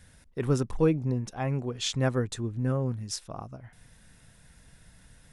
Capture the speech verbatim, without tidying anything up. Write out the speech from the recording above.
It was a poignant anguish never to have known his father.